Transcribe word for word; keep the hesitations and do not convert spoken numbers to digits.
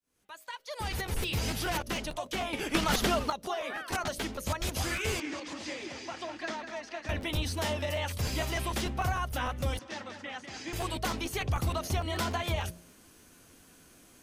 Поставьте нойз эм си, диджей ответит окей, и нажмет на плей. К радости позвонивший и ее друзей. Потом карабкаясь, как альпинист на Эверест, я влезу в хит-парад на одно из первых мест. И буду там висеть, походу всем не надоест.